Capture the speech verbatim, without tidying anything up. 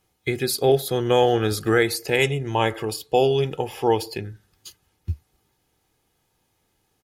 It is also known as gray staining, microspoling or frosting.